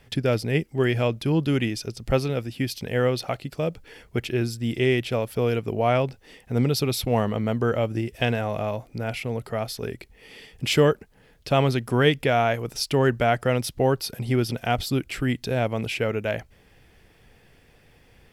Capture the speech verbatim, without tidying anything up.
two thousand eight, where he held dual duties as the president of the Houston Aeros Hockey Club, which is the A H L affiliate of the Wild, and the Minnesota Swarm, a member of the N L L, National Lacrosse League. In short, Tom was a great guy with a storied background in sports, and he was an absolute treat to have on the show today.